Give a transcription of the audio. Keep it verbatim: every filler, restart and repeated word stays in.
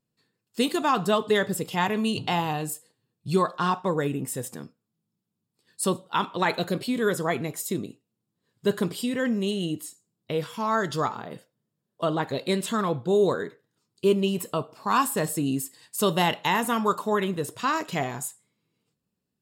Think about Dope Therapist Academy as your operating system. So I'm like, a computer is right next to me. The computer needs a hard drive or like an internal board. It needs a processes so that as I'm recording this podcast,